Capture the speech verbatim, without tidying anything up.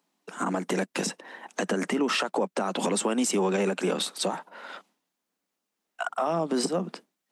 عملت لك كذا، قتلت له الشكوى بتاعته خلاص، هو نسي هو جاي لك ليه اصلا، صح؟ اه بالظبط.